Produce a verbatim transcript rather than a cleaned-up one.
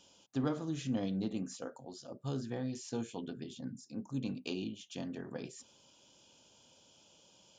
The revolutionary knitting circles opposed various social divisions, including age, gender, race.